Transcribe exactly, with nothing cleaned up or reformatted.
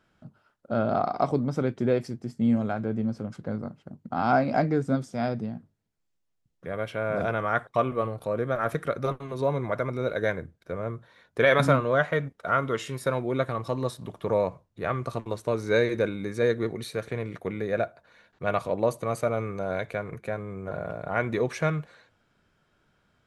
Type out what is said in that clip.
آه، اخد مثلا ابتدائي في ست سنين ولا اعدادي مثلا في كذا، فاهم؟ انجز نفسي عادي يعني. يا باشا لا. انا معاك قلبا وقالبا. على فكره ده النظام المعتمد لدى الاجانب، تمام. تلاقي مثلا مم. واحد عنده عشرين سنه وبيقول لك انا مخلص الدكتوراه. يا عم انت خلصتها ازاي؟ ده اللي زيك بيبقوا لسه داخلين الكليه. لا، ما انا خلصت مثلا، آه، كان كان آه، عندي اوبشن